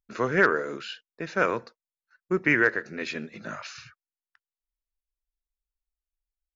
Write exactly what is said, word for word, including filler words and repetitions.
For heroes, they felt, would be recognition enough.